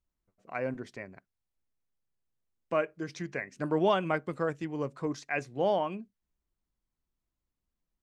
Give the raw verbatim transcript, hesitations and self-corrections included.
I understand that. But there's two things. Number one, Mike McCarthy will have coached as long